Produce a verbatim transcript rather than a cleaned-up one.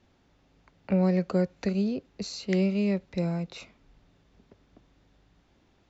ольга три серия пять